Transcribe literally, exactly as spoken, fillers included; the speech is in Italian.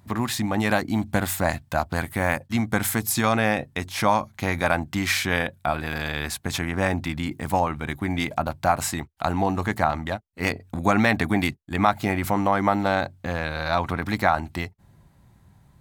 prodursi in maniera imperfetta, perché l'imperfezione è ciò che garantisce alle specie viventi di evolvere, quindi adattarsi al mondo che cambia, e ugualmente quindi le macchine di von Neumann eh, autoreplicanti